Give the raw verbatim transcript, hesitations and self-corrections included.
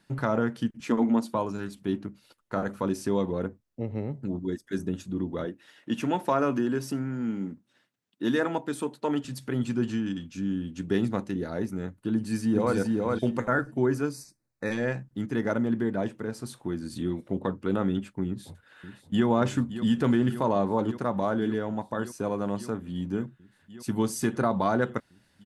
um cara que tinha algumas falas a respeito, o cara que faleceu agora, Uhum. o ex-presidente do Uruguai, e tinha uma fala dele, assim, ele era uma pessoa totalmente desprendida de, de, de bens materiais, né? Porque ele dizia, Ele olha, dizia, olha, comprar coisas é entregar a minha liberdade para essas coisas, e eu concordo plenamente com isso. E eu acho, e também ele falava, olha, o trabalho ele é uma parcela da nossa vida. Se você trabalha